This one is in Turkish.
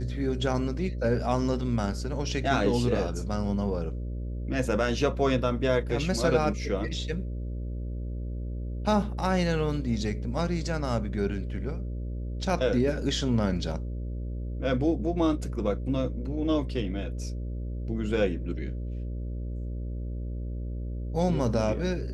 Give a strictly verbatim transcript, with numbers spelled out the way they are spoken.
Stevie canlı değil de anladım ben seni. O şekilde ya olur işte, abi. Evet. Ben ona varım. Mesela ben Japonya'dan bir arkadaşımı yani aradım şu an. Eşim, hah aynen onu diyecektim. Arayacaksın abi görüntülü. Çat evet. diye ışınlanacaksın. Yani bu, bu mantıklı bak. Buna, buna okeyim evet. Bu güzel gibi duruyor. Olmadı abi.